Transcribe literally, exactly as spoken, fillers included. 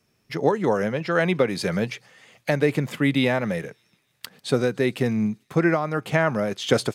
or your image or anybody's image, and they can three D animate it so that they can put it on their camera. It's just a